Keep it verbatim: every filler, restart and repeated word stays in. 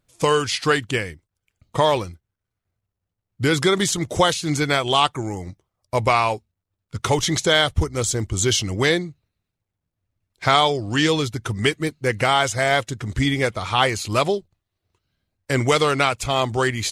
third straight game. Carlin, there's going to be some questions in that locker room about the coaching staff putting us in position to win. How real is the commitment that guys have to competing at the highest level? And whether or not Tom Brady